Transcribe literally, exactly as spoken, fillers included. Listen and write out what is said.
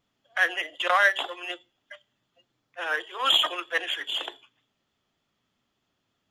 and enjoyed so many uh, useful benefits.